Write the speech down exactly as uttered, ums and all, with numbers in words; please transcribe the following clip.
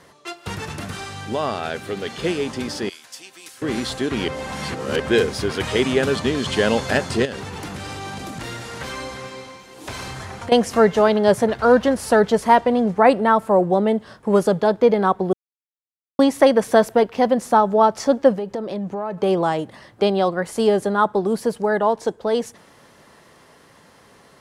Live from the K A T C T V three studios, this is Acadiana's News Channel at ten. Thanks for joining us. An urgent search is happening right now for a woman who was abducted in Opelousas. Police say the suspect, Kevin Savoy, took the victim in broad daylight. Danielle Garcia is in Opelousas, where it all took place.